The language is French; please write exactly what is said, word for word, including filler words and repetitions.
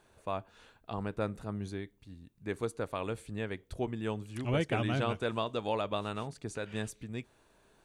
faire en mettant une trame musique. Puis des fois, cette affaire-là finit avec trois millions de views ouais, parce que les même. gens ont tellement hâte de voir la bande-annonce que ça devient spiné.